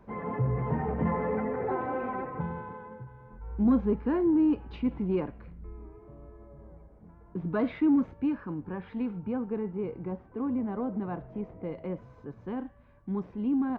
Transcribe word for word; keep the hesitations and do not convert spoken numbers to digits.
Музыкальный четверг. С большим успехом прошли в Белгороде гастроли народного артиста СССР Муслима